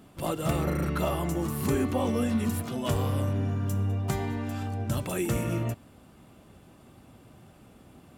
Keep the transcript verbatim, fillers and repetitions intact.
Подаркам выпало не в план напои